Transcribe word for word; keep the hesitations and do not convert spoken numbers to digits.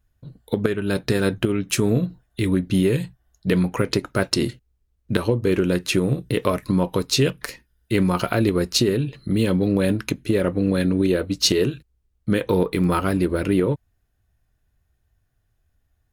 obedo latel adul cung i wi bye Democratic Party dok obedo lacung i ot moko cik i mwaka alip acel mia abungwen ki pyera abungwen wiye abicel me o i mwaka alip aryo